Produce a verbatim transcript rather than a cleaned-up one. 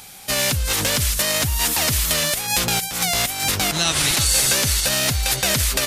Lovely.